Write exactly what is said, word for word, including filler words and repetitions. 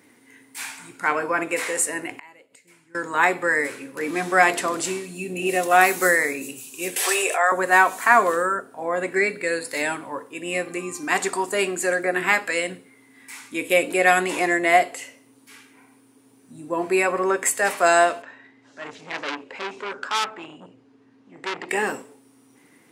You probably want to get this and add it to your library. Remember, I told you you need a library. If we are without power or the grid goes down or any of these magical things that are going to happen, you can't get on the internet. You won't be able to look stuff up. But if you have a paper copy, you're good to go.